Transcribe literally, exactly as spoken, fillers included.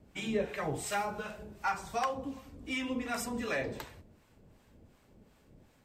Via, calçada, asfalto e iluminação de L E D.